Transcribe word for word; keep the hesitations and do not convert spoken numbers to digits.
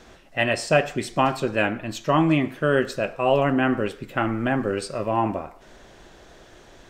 and as such we sponsor them and strongly encourage that all our members become members of A M B A.